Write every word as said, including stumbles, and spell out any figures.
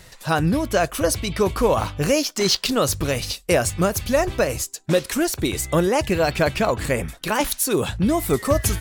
Hanuta Crispy Cocoa. Richtig knusprig. Erstmals plant-based. Mit Crispies und leckerer Kakaocreme. Greift zu. Nur für kurze